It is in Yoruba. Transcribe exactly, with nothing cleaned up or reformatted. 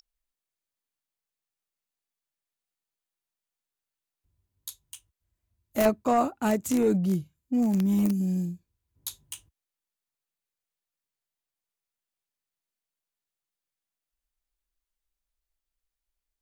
Ẹ̀kọ àti ògì wù mí mu.